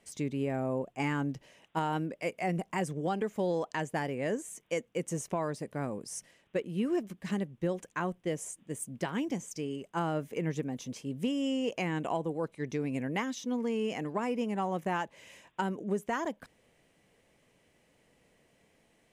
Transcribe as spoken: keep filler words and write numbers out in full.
studio. And um, and as wonderful as that is, it, it's as far as it goes. But you have kind of built out this this dynasty of Interdimension T V and all the work you're doing internationally and writing and all of that. Um, was that a